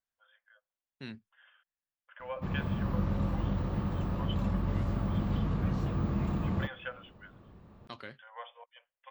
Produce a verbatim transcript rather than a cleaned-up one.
Hum. Porque, eu, porque assim, eu gosto, gosto muito de experienciar as coisas. Ok. Eu gosto de ouvir